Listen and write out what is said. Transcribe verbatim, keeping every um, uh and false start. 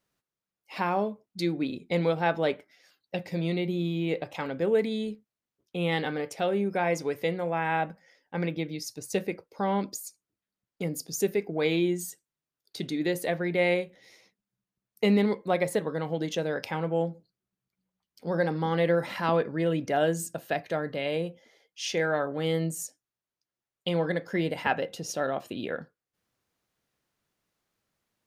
How do we? And we'll have, like, a community accountability, and I'm gonna tell you guys within the lab, I'm gonna give you specific prompts and specific ways to do this every day. And then, like I said, we're gonna hold each other accountable. We're gonna monitor how it really does affect our day, share our wins, and we're gonna create a habit to start off the year.